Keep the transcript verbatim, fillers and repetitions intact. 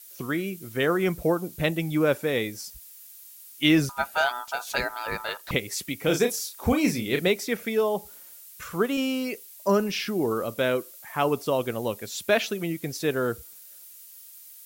three very important pending U F As is case because it's queasy. It makes you feel pretty unsure about how it's all going to look, especially when you consider